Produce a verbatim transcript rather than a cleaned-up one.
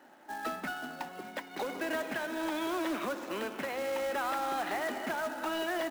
कुदरतन हुस्न तेरा है सब